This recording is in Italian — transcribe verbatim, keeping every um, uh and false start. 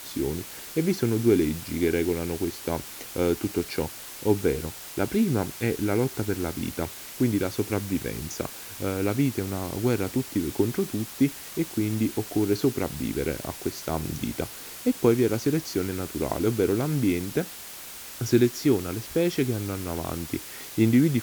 azioni. E vi sono due leggi che regolano questa, eh, tutto ciò, ovvero la prima è la lotta per la vita, quindi la sopravvivenza. Eh, la vita è una guerra tutti contro tutti e quindi occorre sopravvivere a questa vita. E poi vi è la selezione naturale, ovvero l'ambiente seleziona le specie che andranno avanti. Gli individui